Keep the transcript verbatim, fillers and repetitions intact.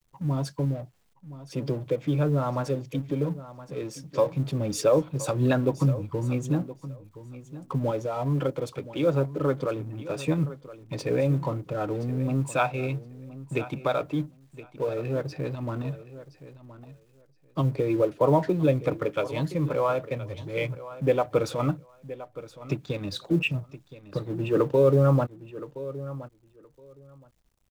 más como, si tú te fijas nada más el título, es Talking to Myself, es hablando conmigo misma, como esa retrospectiva, esa retroalimentación, ese de encontrar un mensaje de ti para ti, puede verse de esa manera. Aunque de igual forma, pues la interpretación siempre va a depender de, de la persona, de quien escucha, porque yo lo puedo ver de una manera, yo lo puedo ver de una manera.